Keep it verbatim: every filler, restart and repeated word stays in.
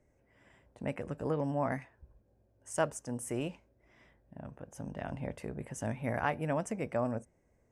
to make it look a little more substancy. I'll put some down here too because I'm here. I, you know, once I get going with